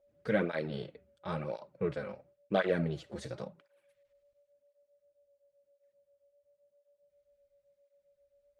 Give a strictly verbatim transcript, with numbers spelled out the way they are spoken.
くらい前に、あの、フロリダのマイアミに引っ越してたと。